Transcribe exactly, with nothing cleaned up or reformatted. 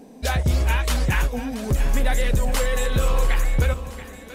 La I A I A U, mira que tú eres loca, pero